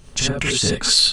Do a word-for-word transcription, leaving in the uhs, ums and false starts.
Chapter six.